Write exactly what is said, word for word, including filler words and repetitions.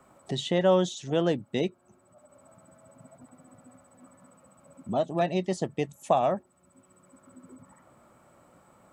The shadow is really big, but when it is a bit far,